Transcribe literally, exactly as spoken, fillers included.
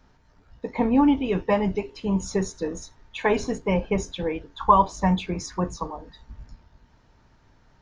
The community of Benedictine sisters traces their history to twelfth century Switzerland.